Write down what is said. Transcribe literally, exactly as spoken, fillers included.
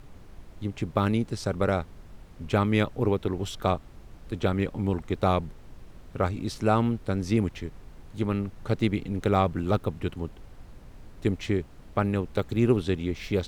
یِم چھِ بانی تہٕ سربراہ جامعہ عروۃ الوثقی تہٕ جامعہ ام الکتاب راہ اسلام تنظیمہٕ چھِ یِمن خطیب انقلاب لقب دِیُتمُت تِم چھِ پننٮ۪و تقریرو ذریعہٕ شیعہ